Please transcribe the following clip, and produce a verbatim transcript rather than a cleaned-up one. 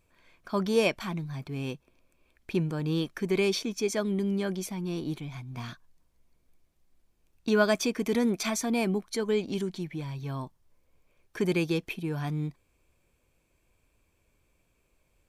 거기에 반응하되 빈번히 그들의 실제적 능력 이상의 일을 한다. 이와 같이 그들은 자선의 목적을 이루기 위하여 그들에게 필요한